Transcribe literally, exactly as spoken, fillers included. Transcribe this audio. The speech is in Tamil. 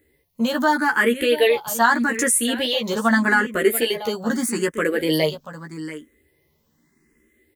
நிர்வாக அறிக்கைகள் சார்பற்ற சிபிஐ நிறுவனங்களால் பரிசீலித்து உறுதி செய்யப்படுவதில்லை.